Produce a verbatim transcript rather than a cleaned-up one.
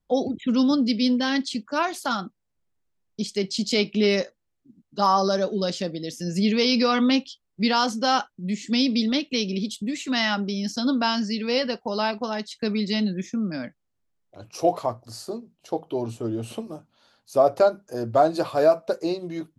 O uçurumun dibinden çıkarsan işte çiçekli dağlara ulaşabilirsin. Zirveyi görmek biraz da düşmeyi bilmekle ilgili. Hiç düşmeyen bir insanın ben zirveye de kolay kolay çıkabileceğini düşünmüyorum. Yani çok haklısın. Çok doğru söylüyorsun da. Zaten e, bence hayatta en büyük